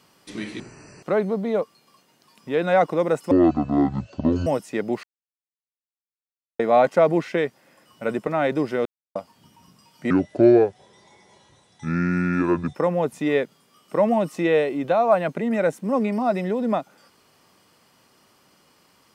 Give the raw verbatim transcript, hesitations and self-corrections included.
Projekt bi bio jedna jako dobra stvar. Promocije buše. Ivača buše radi pronaje duže od Pirokova i radi promocije, promocije i davanja primjera s mnogim mladim ljudima